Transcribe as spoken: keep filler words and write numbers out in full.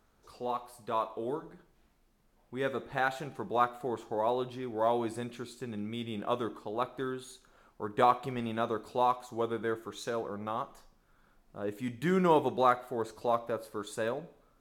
clocks dot org. We have a passion for Black Forest horology. We're always interested in meeting other collectors or documenting other clocks, whether they're for sale or not. Uh, if you do know of a Black Forest clock that's for sale,